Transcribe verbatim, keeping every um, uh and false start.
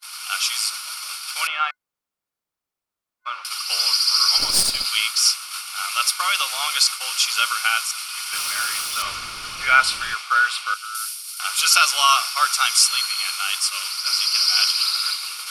Uh, she's twenty-nine with a cold for almost two weeks. Um, that's probably the longest cold she's ever had since we've been married. So you ask for your prayers for her. Uh, just has a lot hard time sleeping at night. So as you can imagine, her